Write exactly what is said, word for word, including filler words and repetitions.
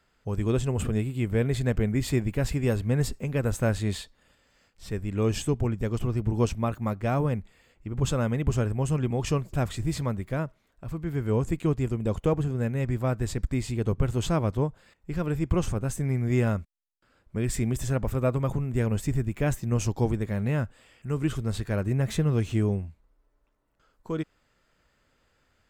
οδηγώντας την Ομοσπονδιακή Κυβέρνηση να επενδύσει σε ειδικά σχεδιασμένες εγκαταστάσεις. Σε δηλώσεις του, ο πολιτιακός πρωθυπουργός Μαρκ Μαγκάουεν είπε πως αναμένει πως ο αριθμός των λοιμόξεων θα αυξηθεί σημαντικά, αφού επιβεβαιώθηκε ότι εβδομήντα οκτώ από τους εβδομήντα εννέα επιβάτες σε πτήση για το Πέρθ το Σάββατο είχαν βρεθεί πρόσφατα στην Ινδία. Μέχρι στιγμής, τέσσερα από αυτά τα άτομα έχουν διαγνωστεί θετικά στην νόσο κόβιντ δεκαεννέα, ενώ βρίσκονταν σε καραντίνα ξενοδοχείου.